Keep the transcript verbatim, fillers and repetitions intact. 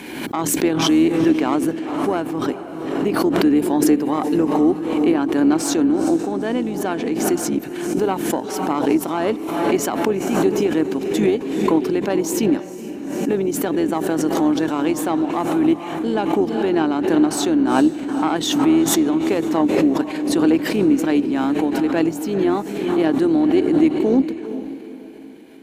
aspergés de gaz poivré. Des groupes de défense des droits locaux et internationaux ont condamné l'usage excessif de la force par Israël et sa politique de tirer pour tuer contre les Palestiniens. Le ministère des Affaires étrangères a récemment appelé la Cour pénale internationale à achever ses enquêtes en cours sur les crimes israéliens contre les Palestiniens et a demandé des comptes